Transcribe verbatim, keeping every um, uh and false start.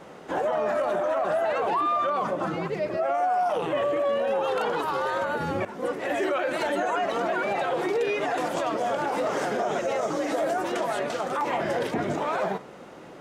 Go, go, go, go.